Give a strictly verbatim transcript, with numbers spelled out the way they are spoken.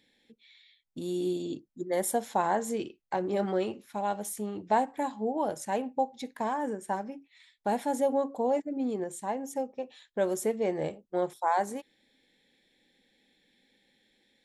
E, e nessa fase, a minha mãe falava assim: vai pra rua, sai um pouco de casa, sabe? Vai fazer alguma coisa, menina, sai, não sei o quê. Pra você ver, né? Uma fase.